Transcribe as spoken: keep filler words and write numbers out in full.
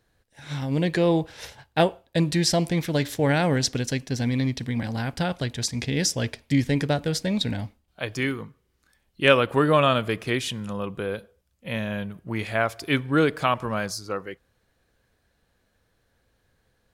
I'm going to go out and do something for like four hours, but it's like, does that mean I need to bring my laptop, like just in case? Like, do you think about those things or no? I do. Yeah, like we're going on a vacation in a little bit, and we have to, it really compromises our vacation.